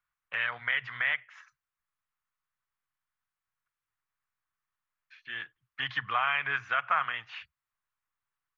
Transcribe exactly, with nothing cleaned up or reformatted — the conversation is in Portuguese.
É o Mad Max, Peaky Blinders, exatamente.